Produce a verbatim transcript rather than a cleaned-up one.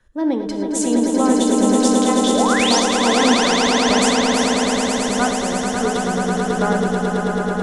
Leamington seems larger than the projection of